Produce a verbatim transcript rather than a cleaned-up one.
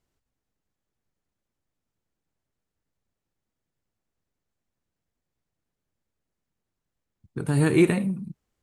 Tôi thấy hơi ít đấy.